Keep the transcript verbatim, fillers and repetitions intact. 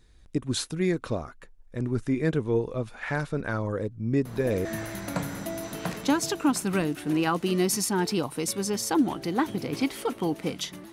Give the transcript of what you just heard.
It was three o'clock, and with the interval of half an hour at midday. Just across the road from the Albino Society office was a somewhat dilapidated football pitch.